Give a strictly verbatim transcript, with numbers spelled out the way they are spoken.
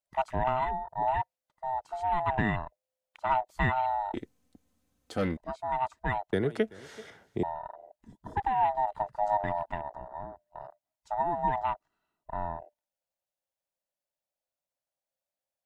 전 이렇게